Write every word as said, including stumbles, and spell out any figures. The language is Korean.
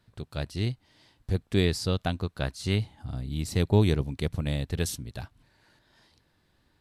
도까지 백두에서 땅끝까지 이 세 곡 여러분께 보내드렸습니다.